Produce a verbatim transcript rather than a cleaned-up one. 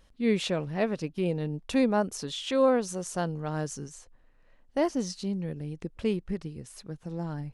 You shall have it again in two months as sure as the sun rises. That is generally the plea piteous with a lie.